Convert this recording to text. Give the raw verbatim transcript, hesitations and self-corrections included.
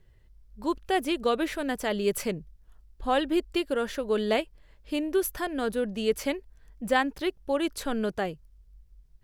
গুপ্তাজি গবেষণা চালিয়েছেন, ফলভিত্তিক রসগোল্লায় হিন্দুস্থান নজর দিয়েছেন যান্ত্রিক পরিচ্ছন্নতায়।